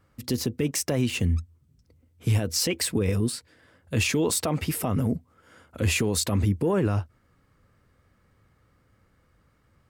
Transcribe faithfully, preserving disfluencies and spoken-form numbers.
At a big station. He had six wheels, a short stumpy funnel, a short stumpy boiler,